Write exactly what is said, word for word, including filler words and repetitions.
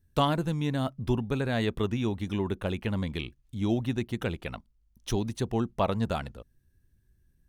താരതമ്യേന ദുർബലരായ പ്രതിയോഗികളോട് കളിക്കണമെങ്കിൽ യോഗ്യതയ്ക്ക് കളിക്കണം. ചോദിച്ചപ്പോൾ പറഞ്ഞതാണിത്